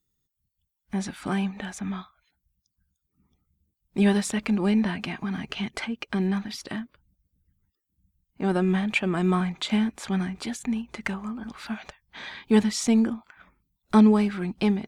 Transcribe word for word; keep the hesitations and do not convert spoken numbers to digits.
as a flame does a moth. You're the second wind I get when I can't take another step. You're the mantra my mind chants when I just need to go a little further. You're the single, unwavering image